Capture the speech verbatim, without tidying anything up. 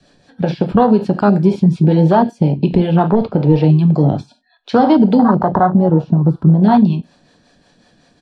расшифровывается как десенсибилизация и переработка движением глаз. Человек думает о травмирующем воспоминании